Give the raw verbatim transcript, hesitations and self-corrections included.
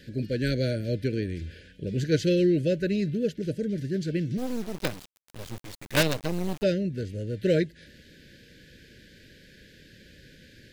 acompanyava Otis Redding. La música soul va tenir dues plataformes de llançament molt importants. La sofisticada Motown des de Detroit